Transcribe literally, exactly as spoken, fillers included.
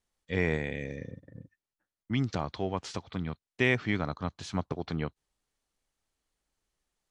えー、ウィンター討伐したことによって、冬がなくなってしまったことによっ